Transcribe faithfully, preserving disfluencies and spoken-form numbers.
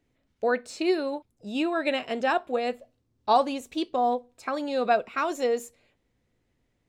Or two, you are going to end up with all these people telling you about houses